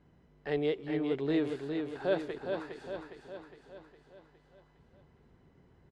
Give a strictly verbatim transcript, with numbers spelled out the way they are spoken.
and yet you would live perfect life.